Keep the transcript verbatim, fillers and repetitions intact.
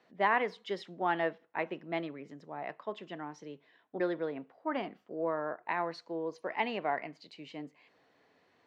that is just one of, I think, many reasons why a culture of generosity will be really, really important for our schools, for any of our institutions.